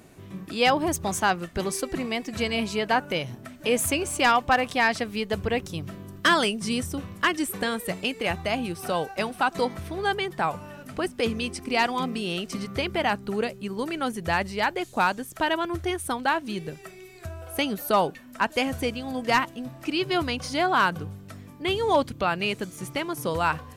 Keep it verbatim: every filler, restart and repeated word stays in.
e é o responsável pelo suprimento de energia da Terra, essencial para que haja vida por aqui. Além disso, a distância entre a Terra e o Sol é um fator fundamental, pois permite criar um ambiente de temperatura e luminosidade adequadas para a manutenção da vida. Sem o Sol, a Terra seria um lugar incrivelmente gelado. Nenhum outro planeta do Sistema Solar